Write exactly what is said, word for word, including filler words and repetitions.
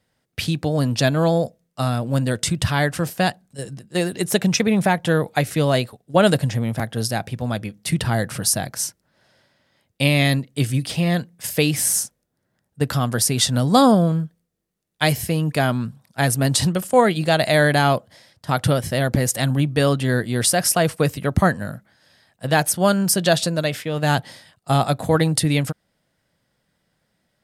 people in general, uh, when they're too tired for F E T, it's a contributing factor. I feel like one of the contributing factors is that people might be too tired for sex. And if you can't face the conversation alone, I think, um, as mentioned before, you got to air it out, talk to a therapist, and rebuild your, your sex life with your partner. That's one suggestion that I feel that, uh, according to the information,